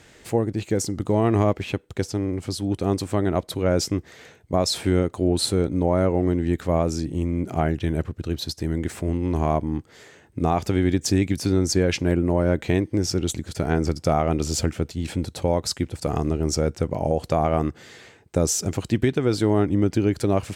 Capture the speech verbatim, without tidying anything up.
Folge, die ich gestern begonnen habe. Ich habe gestern versucht anzufangen, abzureißen, was für große Neuerungen wir quasi in all den Apple-Betriebssystemen gefunden haben. Nach der W W D C gibt es dann sehr schnell neue Erkenntnisse. Das liegt auf der einen Seite daran, dass es halt vertiefende Talks gibt, auf der anderen Seite aber auch daran, dass einfach die Beta-Versionen immer direkt danach